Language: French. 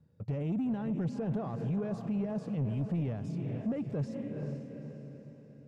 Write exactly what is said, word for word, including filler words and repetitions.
to eighty-nine percent off U S P S and U P S. Make the